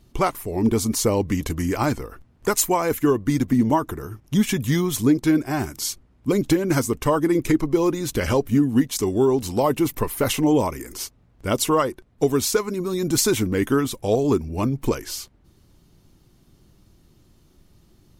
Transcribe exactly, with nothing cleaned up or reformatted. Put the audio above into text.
Platform doesn't sell B two B either. That's why if you're a B two B marketer, you should use LinkedIn Ads. LinkedIn has the targeting capabilities to help you reach the world's largest professional audience. That's right, over seventy million decision makers all in one place.